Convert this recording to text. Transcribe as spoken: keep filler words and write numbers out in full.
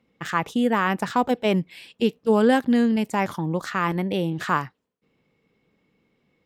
นะคะที่ร้านจะเข้าไปเป็นอีกตัวเลือกนึงในใจของลูกค้านั่นเองค่ะ